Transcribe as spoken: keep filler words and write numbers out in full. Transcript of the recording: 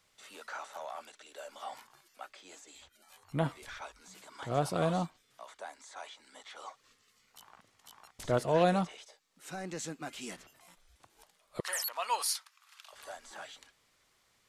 Vier K V A-Mitglieder im Raum. Markier sie. Na, wir schalten sie gemeinsam da ist einer. Auf dein Zeichen, Mitchell. Da ist auch einer. Feinde sind markiert. Okay, dann mal los. Auf dein Zeichen.